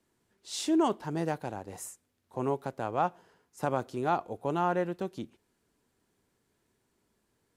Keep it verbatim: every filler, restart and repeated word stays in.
主のためだからです。この方は裁きが行われるとき、